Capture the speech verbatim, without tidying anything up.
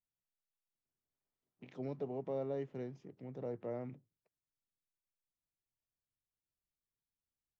¿Y cómo te puedo pagar la diferencia? ¿Cómo te la voy pagando?